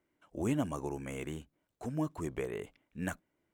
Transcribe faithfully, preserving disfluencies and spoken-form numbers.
wĩna magũrũ merĩ, kũmwe kwĩ mbere na